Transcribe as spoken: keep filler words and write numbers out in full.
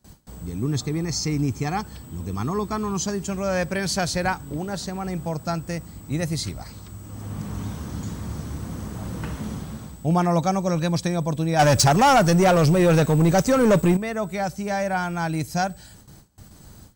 Y el lunes que viene se iniciará lo que Manolo Cano nos ha dicho en rueda de prensa será una semana importante y decisiva. Un Manolo Cano con el que hemos tenido oportunidad de charlar, atendía a los medios de comunicación y lo primero que hacía era analizar